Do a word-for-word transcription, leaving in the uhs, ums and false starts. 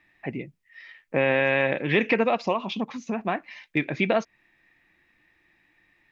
عادي يعني. آه غير كده بقى بصراحه عشان اكون صريح معاك، بيبقى في بقى